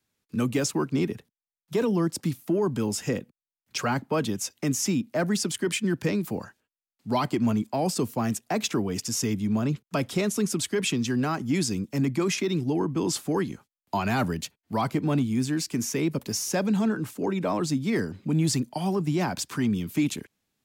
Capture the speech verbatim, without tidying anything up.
No guesswork needed. Get alerts before bills hit. Track budgets and see every subscription you're paying for. Rocket Money also finds extra ways to save you money by canceling subscriptions you're not using and negotiating lower bills for you. On average, Rocket Money users can save up to seven hundred forty dollars a year when using all of the app's premium features.